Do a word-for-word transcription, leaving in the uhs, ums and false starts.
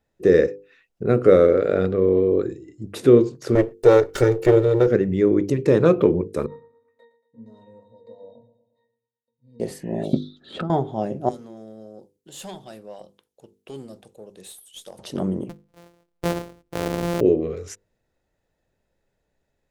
で、なんか、あの、一度そういった環境の中に身を置いてみたいなと思ったの。なるほど。いいですね。上海、あのー上海はこどんなところでしたちなみに？